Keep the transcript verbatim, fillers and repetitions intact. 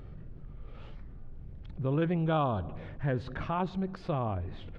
The living God has cosmic-sized,